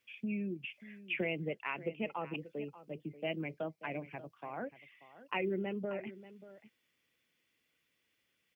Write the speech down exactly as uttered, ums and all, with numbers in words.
huge huge transit advocate. Transit Obviously, advocate. like you said, myself, I don't have a car. I, have a car. I remember. I remember